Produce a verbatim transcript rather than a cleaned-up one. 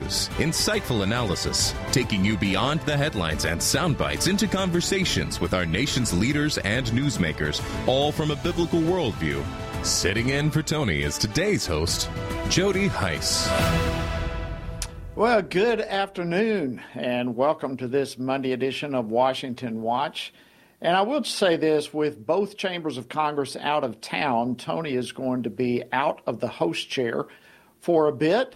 Insightful analysis, taking you beyond the headlines and sound bites into conversations with our nation's leaders and newsmakers, all from a biblical worldview. Sitting in for Tony is today's host, Jody Heiss. Well, good afternoon, and welcome to this Monday edition of Washington Watch. And I will say this, with both chambers of Congress out of town, Tony is going to be out of the host chair for a bit.